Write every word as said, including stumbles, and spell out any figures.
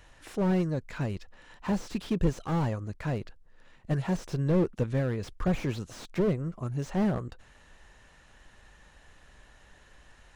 flying a kite has to keep his eye on the kite and has to note the various pressures of the string on his hand.